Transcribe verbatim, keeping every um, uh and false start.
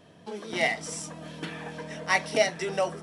Yes. I can't do no